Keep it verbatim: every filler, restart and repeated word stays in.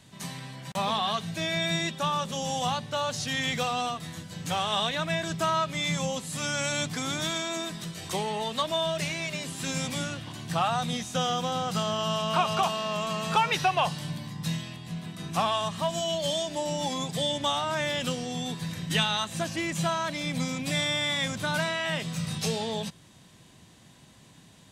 待っていたぞ私が悩める民を救うこの森に住む神様だ。か、か、神様。母を思うお前の優しさに胸打たれ